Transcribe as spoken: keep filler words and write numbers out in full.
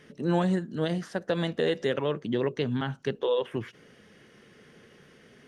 No es, no es exactamente de terror, que yo creo que es más que todo sus